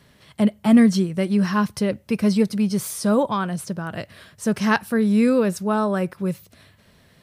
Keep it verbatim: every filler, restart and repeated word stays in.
and energy that you have to, because you have to be just so honest about it. So Kat, for you as well, like with